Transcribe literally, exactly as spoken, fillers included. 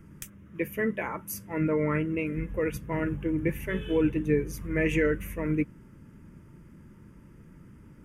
Different taps on the winding correspond to different voltages measured from the